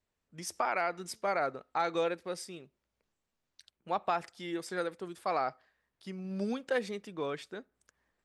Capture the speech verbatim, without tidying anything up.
Disparado, disparado. Agora, tipo assim, uma parte que você já deve ter ouvido falar, que muita gente gosta.